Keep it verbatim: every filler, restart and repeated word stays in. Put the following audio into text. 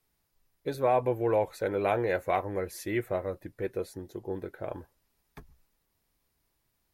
Es war aber wohl auch seine lange Erfahrung als Seefahrer, die Patterson zugute kam.